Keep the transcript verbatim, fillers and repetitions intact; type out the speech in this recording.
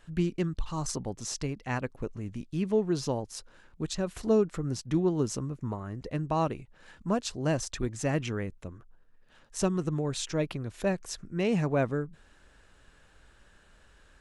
be impossible to state adequately the evil results which have flowed from this dualism of mind and body, much less to exaggerate them. Some of the more striking effects may, however,